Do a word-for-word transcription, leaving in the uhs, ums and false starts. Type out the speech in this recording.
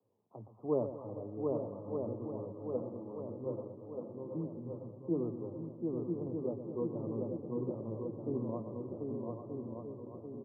I swear, I swear, I swear, I swear, I swear, feel it, feel it, even if you have to go down, go down, go down, go down,